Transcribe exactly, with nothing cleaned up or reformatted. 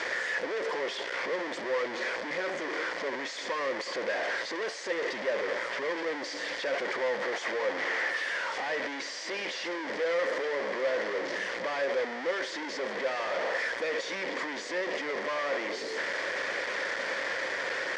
And then, of course, Romans one, we have the, the response to that. So let's say it together. Romans chapter twelve, verse one. I beseech you, therefore, brethren, by the mercies of God, that ye present your bodies